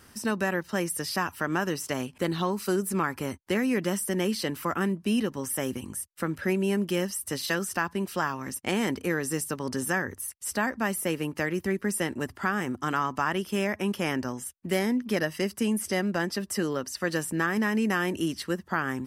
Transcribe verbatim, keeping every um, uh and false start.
There's no better place to shop for Mother's Day than Whole Foods Market. They're your destination for unbeatable savings. From premium gifts to show-stopping flowers and irresistible desserts. Start by saving thirty-three percent with Prime on all body care and candles. Then get a fifteen-stem bunch of tulips for just nine ninety-nine each with Prime.